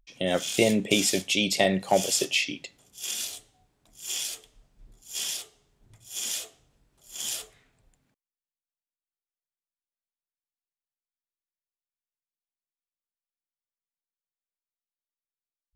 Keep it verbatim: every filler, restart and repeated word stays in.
in a thin piece of G ten composite sheet.